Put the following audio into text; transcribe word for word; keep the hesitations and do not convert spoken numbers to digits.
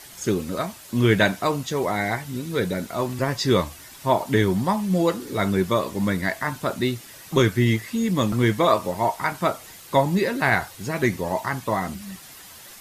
sử nữa. Người đàn ông châu Á, những người đàn ông ra trường, họ đều mong muốn là người vợ của mình hãy an phận đi. Bởi vì khi mà người vợ của họ an phận, có nghĩa là gia đình của họ an toàn.